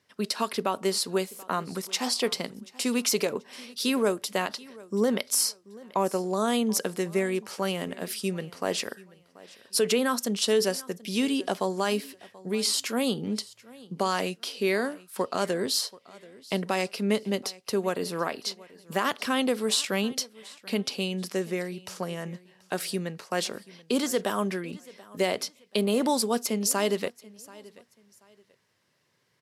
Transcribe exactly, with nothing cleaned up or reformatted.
We talked about this with um, with Chesterton two weeks ago. He wrote that limits are the lines of the very plan of human pleasure. So Jane Austen shows us the beauty of a life restrained by care for others and by a commitment to what is right. That kind of restraint contains the very plan of human pleasure. It is a boundary that enables what's inside of it.